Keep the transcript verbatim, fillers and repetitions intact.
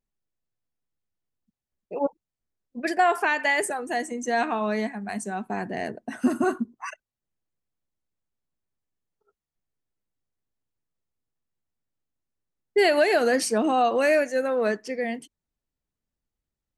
我我不知道发呆算不算兴趣爱好，我也还蛮喜欢发呆的。对，我有的时候我也有觉得我这个人挺